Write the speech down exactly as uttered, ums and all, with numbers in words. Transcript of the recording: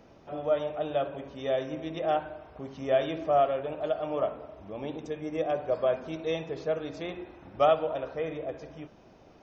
ku bayin Allah ku kiyayi bid'a ku kiyayi fararin al'amura domin ita bid'a gabaki ɗayan ta sharri ce babu alkhairi a ciki